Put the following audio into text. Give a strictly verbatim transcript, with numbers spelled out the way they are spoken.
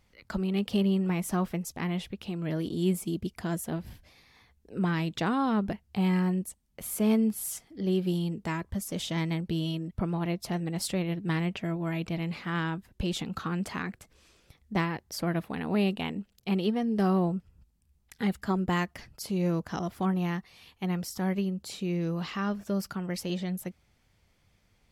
communicating myself in Spanish became really easy because of my job. And since leaving that position and being promoted to administrative manager where I didn't have patient contact, that sort of went away again. And even though I've come back to California and I'm starting to have those conversations, like